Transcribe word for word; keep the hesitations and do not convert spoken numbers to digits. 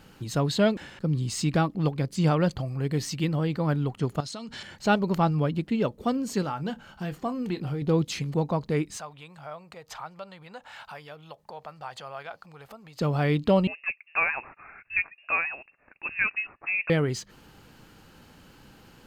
而受傷。咁而事隔六日之後咧，同類嘅事件可以講係陸續發生。散布嘅範圍亦都由昆士蘭咧係分別去到全國各地。受影響嘅產品裏邊咧係有六個品牌在內嘅。咁佢哋分別就係 Donny Berries